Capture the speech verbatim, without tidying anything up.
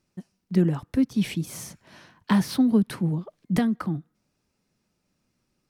de leur petit-fils à son retour d'un camp.